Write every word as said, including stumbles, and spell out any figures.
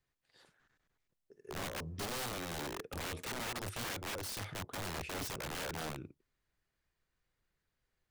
قضّينا هو الكامب برضه فيه أجواء الصحرا وكده، يعني فيه مثلًا أجواء ال